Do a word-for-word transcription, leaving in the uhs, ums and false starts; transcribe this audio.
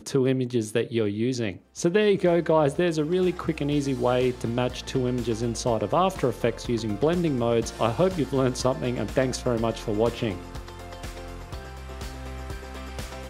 two images that you're using. So there you go guys, there's a really quick and easy way to match two images inside of After Effects using blending modes. I hope you've learned something, and thanks very much for watching.